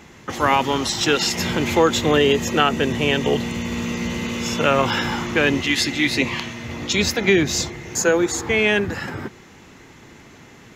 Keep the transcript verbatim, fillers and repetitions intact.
Problems, just unfortunately it's not been handled. So go ahead and juicy juicy. Juice the goose. So we scanned